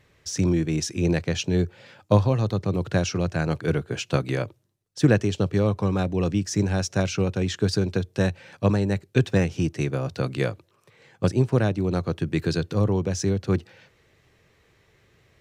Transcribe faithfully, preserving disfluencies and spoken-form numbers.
Színművész, énekesnő, a Halhatatlanok Társulatának örökös tagja. Születésnapja alkalmából a Víg Színház társulata is köszöntötte, amelynek ötvenhét éve a tagja. Az Inforádiónak a többi között arról beszélt, hogy